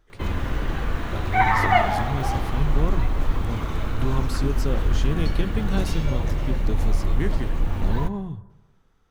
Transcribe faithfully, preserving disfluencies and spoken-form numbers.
Du hast jetzt eine schöne Campingreise gemacht, gibt da was. Wirklich? Oh.